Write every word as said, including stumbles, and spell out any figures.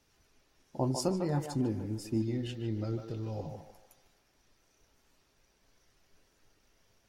On Sunday afternoons he usually mowed the lawn.